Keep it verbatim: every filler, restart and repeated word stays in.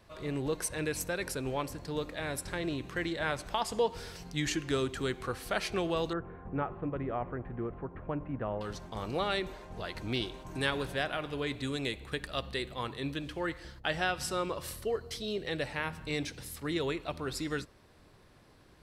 in looks and aesthetics and wants it to look as tiny, pretty as possible, you should go to a professional welder, not somebody offering to do it for twenty dollars online like me. Now with that out of the way, doing a quick update on inventory, I have some fourteen and a half inch three oh eight upper receivers.